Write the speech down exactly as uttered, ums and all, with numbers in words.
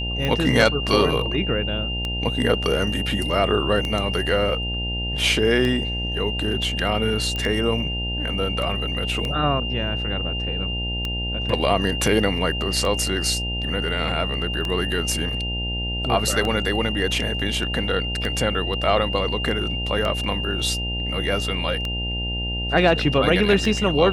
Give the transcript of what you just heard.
Looking at the league right now. Looking at the M V P ladder right now, they got Shea, Jokic, Giannis, Tatum, and then Donovan Mitchell. Oh yeah, I forgot about Tatum. I, think. Well, I mean Tatum, like the Celtics, even if they didn't have him, they'd be a really good team. Well, Obviously, they wouldn't they wouldn't be a championship contender without him. But like, look at his playoff numbers. You know, he hasn't like. I got you, but regular season award